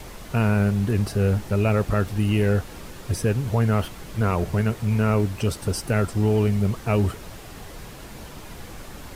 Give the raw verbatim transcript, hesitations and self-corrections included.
and into the latter part of the year, I said, why not now? Why not now just to start rolling them out